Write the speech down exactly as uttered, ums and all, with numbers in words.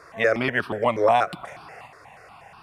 Yeah, maybe for one lap.